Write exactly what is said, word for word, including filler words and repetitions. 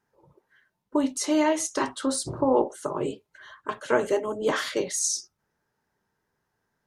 Bwyteais datws pob ddoe, ac roedden nhw'n iachus.